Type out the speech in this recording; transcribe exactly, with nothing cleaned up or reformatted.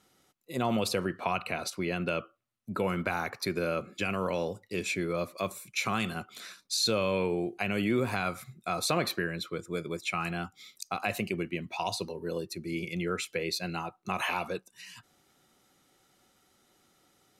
in almost every podcast, we end up going back to the general issue of, of China. So I know you have uh, some experience with, with, with China. Uh, I think it would be impossible really to be in your space and not, not have it.